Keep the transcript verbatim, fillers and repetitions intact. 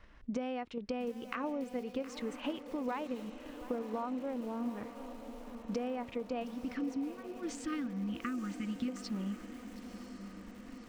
Day after day, the hours that he gives to his hateful writing grow longer and longer. Day after day, he becomes more and more silent in the hours that he gives to me.